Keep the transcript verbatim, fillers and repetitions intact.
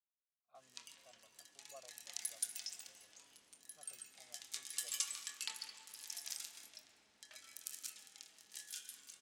आंनि दाम बान्थाखौ बारायहोनाय जागोन नाथाय बिथाङा